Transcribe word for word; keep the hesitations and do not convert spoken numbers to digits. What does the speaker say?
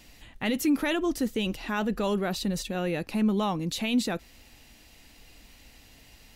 And it's incredible to think how the gold rush in Australia came along and changed our